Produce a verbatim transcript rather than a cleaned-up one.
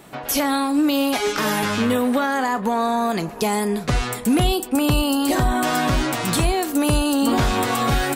Tell me I know what I want again. Make me come, give me more.